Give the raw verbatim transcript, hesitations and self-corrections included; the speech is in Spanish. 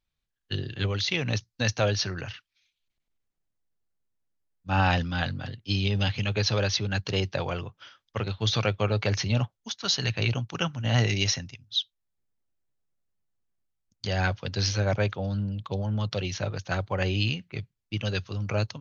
el, el bolsillo no, es- no estaba el celular. Mal, mal, mal. Y yo imagino que eso habrá sido una treta o algo, porque justo recuerdo que al señor justo se le cayeron puras monedas de diez céntimos. Ya, pues entonces agarré con un, con un motorizado que estaba por ahí, que vino después de un rato,